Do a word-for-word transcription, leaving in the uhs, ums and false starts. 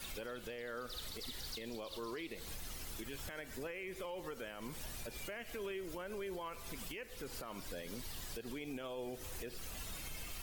that are there in what we're reading. We just kind of glaze over them, especially when we want to get to something that we know is